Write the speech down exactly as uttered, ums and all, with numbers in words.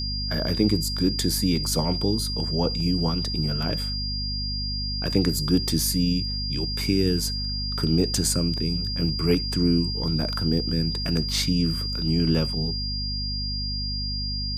I, I think it's good to see examples of what you want in your life. I think it's good to see your peers commit to something and break through on that commitment and achieve a new level.